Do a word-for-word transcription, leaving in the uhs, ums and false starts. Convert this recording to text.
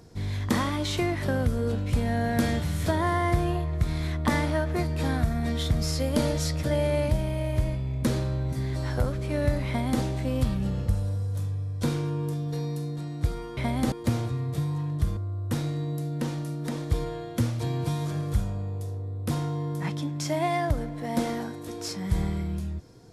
I sure hope you're fine. I hope your conscience is clear. Hope you're happy. happy. I can tell about the time